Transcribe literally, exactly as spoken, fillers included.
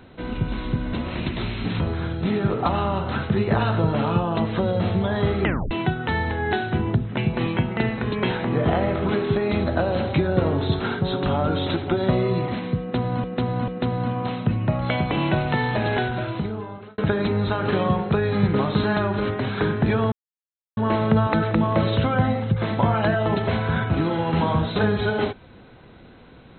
You are the other half of me. You're everything a girl's supposed to be. You're the things I can't be myself. You're my life, my strength, my health. You're my sense of